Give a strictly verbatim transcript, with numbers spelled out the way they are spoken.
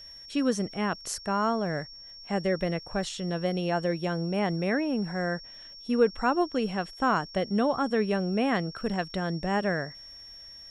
She was an apt scholar. Had there been a question of any other young man marrying her, he would probably have thought that no other young man could have done better.